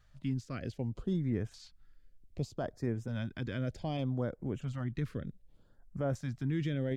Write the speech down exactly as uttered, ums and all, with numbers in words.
the insight is from previous perspectives and a, and a time where, which was very different, versus the new generation